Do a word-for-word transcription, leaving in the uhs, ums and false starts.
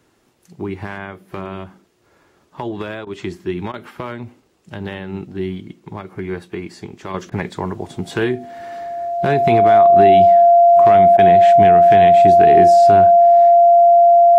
we have a hole there which is the microphone, and then the micro U S B sync charge connector on the bottom too. The only thing about the chrome finish, mirror finish, is that it's uh,